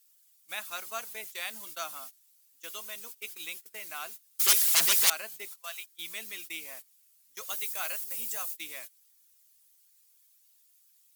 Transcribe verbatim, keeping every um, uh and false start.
ਮੈਂ ਹਰ ਵਾਰ ਬੇਚੈਨ ਹੁੰਦਾ ਹਾਂ ਜਦੋਂ ਮੈਨੂੰ ਇੱਕ ਲਿੰਕ ਦੇ ਨਾਲ ਇੱਕ ਅਧਿਕਾਰਤ ਦਿੱਖ ਵਾਲੀ ਈਮੇਲ ਮਿਲਦੀ ਹੈ ਜੋ ਅਧਿਕਾਰਤ ਨਹੀਂ ਜਾਪਦੀ ਹੈ।